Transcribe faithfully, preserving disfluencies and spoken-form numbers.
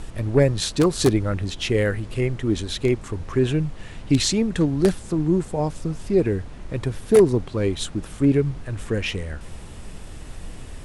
and when, still sitting on his chair, he came to his escape from prison, he seemed to lift the roof off the theater and to fill the place with freedom and fresh air.